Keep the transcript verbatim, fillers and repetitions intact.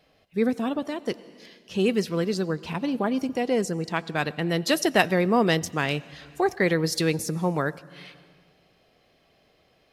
Have you ever thought about that? That cave is related to the word cavity? Why do you think that is? And we talked about it. And then just at that very moment, my fourth grader was doing some homework.